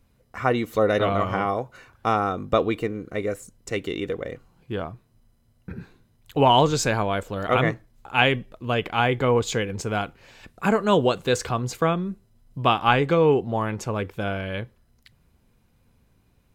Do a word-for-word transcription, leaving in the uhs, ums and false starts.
how do you flirt? I don't uh, know how. Um, but we can, I guess, take it either way. Yeah. Well, I'll just say how I flirt. Okay. I'm, I like I go straight into that. I don't know what this comes from, but I go more into like the